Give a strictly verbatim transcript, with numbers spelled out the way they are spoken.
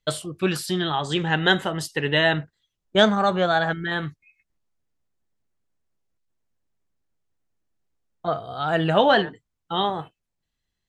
فول الصين العظيم، همام في امستردام. يا نهار ابيض على همام. آه اللي هو ال... اه